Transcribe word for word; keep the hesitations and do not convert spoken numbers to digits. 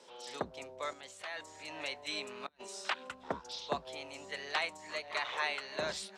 Looking for myself in my demons, walking in the light like a high lust.